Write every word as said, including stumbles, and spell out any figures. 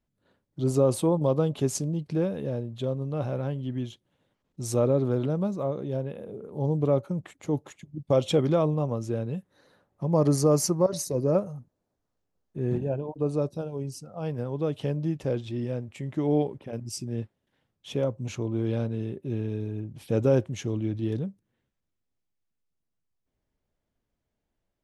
Rızası olmadan kesinlikle yani canına herhangi bir zarar verilemez. A- Yani e, onu bırakın kü- çok küçük bir parça bile alınamaz yani. Ama rızası varsa da e, yani o da zaten o insan aynen o da kendi tercihi yani çünkü o kendisini şey yapmış oluyor yani e, feda etmiş oluyor diyelim.